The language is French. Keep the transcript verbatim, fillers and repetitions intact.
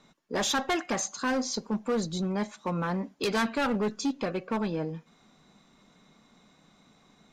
La chapelle castrale se compose d'une nef romane et d'un chœur gothique avec oriel.